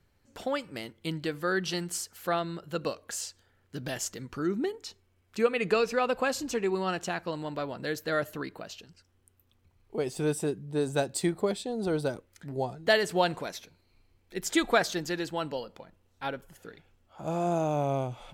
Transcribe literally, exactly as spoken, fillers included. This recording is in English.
Appointment in divergence from the books. The best improvement? Do you want me to go through all the questions, or do we want to tackle them one by one? There's there are three questions. Wait, so this is, is that two questions, or is that one? That is one question. It's two questions. It is one bullet point out of the three. Uh,